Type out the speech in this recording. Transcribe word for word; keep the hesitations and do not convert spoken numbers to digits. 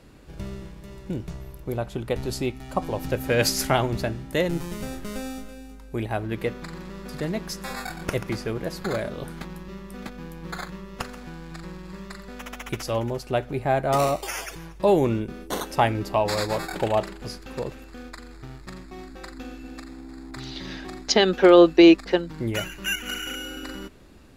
Hmm. We'll actually get to see a couple of the first rounds, and then we'll have to get to the next episode as well. It's almost like we had our own time tower, what, what was it called? Temporal beacon. Yeah.